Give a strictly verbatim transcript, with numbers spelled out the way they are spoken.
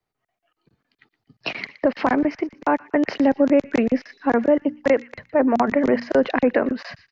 The pharmacy department's laboratories are well equipped by modern research items.